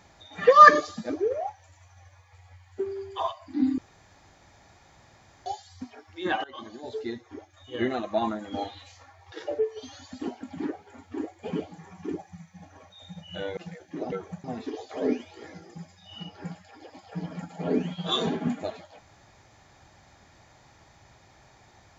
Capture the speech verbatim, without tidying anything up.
What? Yeah, breaking the rules, kid. Yeah. You're not a bomber anymore. Uh,